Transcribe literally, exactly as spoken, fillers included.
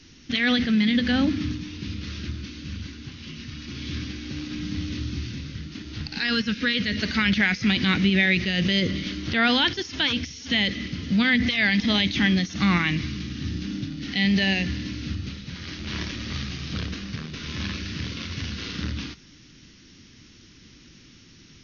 there like a minute ago. I was afraid that the contrast might not be very good, but there are lots of spikes that weren't there until I turned this on. And, uh...